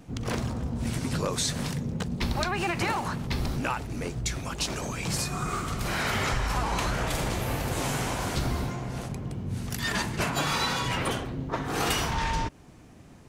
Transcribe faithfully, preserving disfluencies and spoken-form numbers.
Be close. What are we gonna do? Not make too much noise.